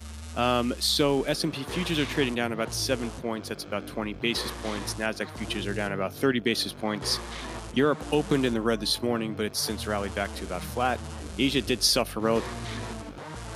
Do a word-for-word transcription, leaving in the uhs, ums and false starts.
Um, so S and P futures are trading down about seven points. That's about twenty basis points. NASDAQ futures are down about thirty basis points. Europe opened in the red this morning, but it's since rallied back to about flat. Asia did suffer relatively